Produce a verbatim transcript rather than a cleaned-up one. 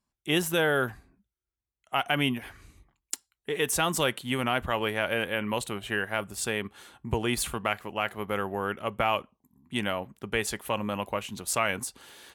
is there, I, I mean, it sounds like you and I probably have, and most of us here have the same beliefs, for lack of a better word, about, you know, the basic fundamental questions of science.